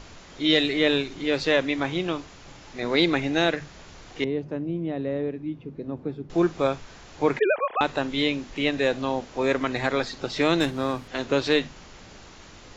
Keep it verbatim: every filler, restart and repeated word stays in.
Y el, y el, y o sea, me imagino, me voy a imaginar que esta niña le debe haber dicho que no fue su culpa, porque la mamá también tiende a no poder manejar las situaciones, ¿no? Entonces,